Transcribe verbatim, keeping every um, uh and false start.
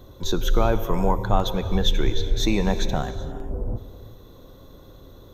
Subscribe for more cosmic mysteries. See you next time.